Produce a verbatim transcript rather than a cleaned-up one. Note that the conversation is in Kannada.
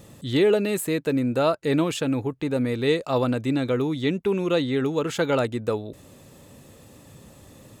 ಏಳನೇ ಸೇತನಿಂದ ಎನೋಷನು ಹುಟ್ಟಿದ ಮೇಲೆ ಅವನ ದಿನಗಳು ಎಂಟುನೂರ ಏಳು ವರುಷಗಳಾಗಿದ್ದವು.